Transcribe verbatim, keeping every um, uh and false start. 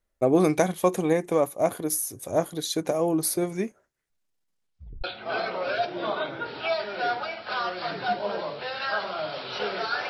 لا بص، انت عارف الفترة اللي هي تبقى في اخر الس... في اخر الشتاء اول الصيف دي.